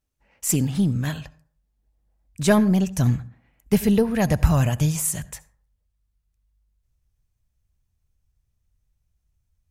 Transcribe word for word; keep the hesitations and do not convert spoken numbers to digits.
sin himmel. John Milton, Det förlorade paradiset.